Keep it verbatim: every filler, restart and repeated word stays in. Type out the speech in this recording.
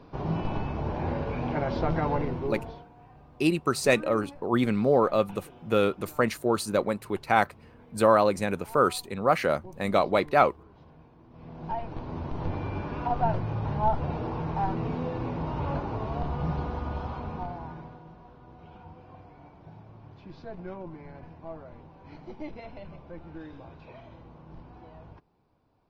Kind of suck on when he moves. Like eighty percent or or even more of the the the French forces that went to attack Tsar Alexander the First in Russia and got wiped out. I, how about how, um, uh, she said no, man. All right. Thank you very much.